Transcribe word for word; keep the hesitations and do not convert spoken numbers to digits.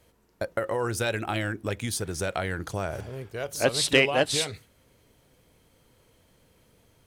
Or, or is that an iron, like you said, is that ironclad? I think that's, that's I think state, that's, in.